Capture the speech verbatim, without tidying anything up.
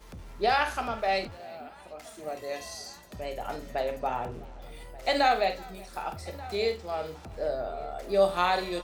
Ja, ga maar bij de stewardess, bij, de, bij een balie. En daar werd het niet geaccepteerd, want uh, Johari